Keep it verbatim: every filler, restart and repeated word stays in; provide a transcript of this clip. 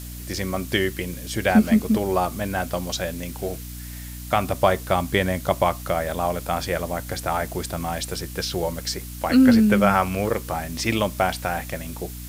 romantisimman tyypin sydämeen, kun tullaan, mennään tuommoiseen niin kuin kantapaikkaan, pieneen kapakkaan ja lauletaan siellä vaikka sitä aikuista naista sitten suomeksi, vaikka mm. sitten vähän murtaen, niin silloin päästään ehkä niin kuin